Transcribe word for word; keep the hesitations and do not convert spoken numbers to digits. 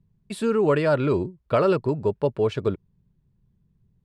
మైసూరు వోడయార్లు కళలకు గొప్ప పోషకులు.